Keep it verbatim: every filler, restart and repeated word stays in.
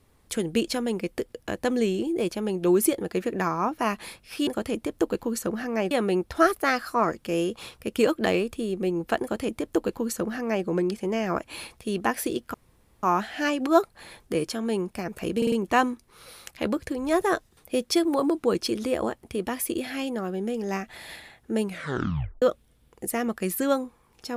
chuẩn bị cho mình cái tự, uh, tâm lý để cho mình đối diện với cái việc đó, và khi có thể tiếp tục cái cuộc sống hàng ngày, khi mà mình thoát ra khỏi cái cái ký ức đấy thì mình vẫn có thể tiếp tục cái cuộc sống hàng ngày của mình như thế nào ấy. Thì bác sĩ có, có hai bước để cho mình cảm thấy bình tâm. Cái bước thứ nhất ạ, thì trước mỗi một buổi trị liệu ấy, thì bác sĩ hay nói với mình là mình tưởng tượng ra một cái dương